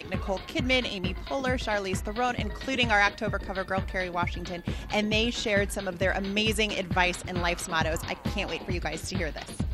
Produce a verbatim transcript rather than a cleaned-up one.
Nicole Kidman, Amy Poehler, Charlize Theron, including our October cover girl, Kerry Washington, and they shared some of their amazing advice and life's mottos. I can't wait for you guys to hear this.